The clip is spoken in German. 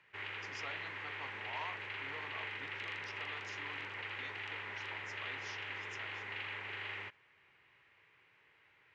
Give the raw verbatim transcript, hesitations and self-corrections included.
Zu seinem Repertoire gehören auch Videoinstallationen, Objekte und Schwarz-Weiß-Strichzeichnungen.